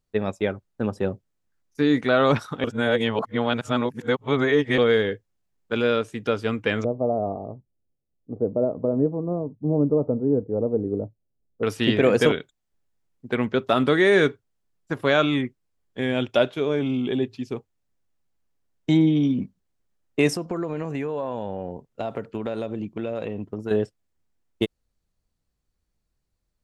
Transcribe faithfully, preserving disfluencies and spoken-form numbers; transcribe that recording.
demasiado, demasiado. Sí, claro, es una que Pokémon esa no después de, que de, de la situación tensa. Para, no sé, para, para mí fue una- un momento bastante divertido la película. Pero Sí, sí, pero eso, inter- interrumpió tanto que se fue al, eh, al tacho el, el hechizo. y eso por lo menos dio la apertura de la película, entonces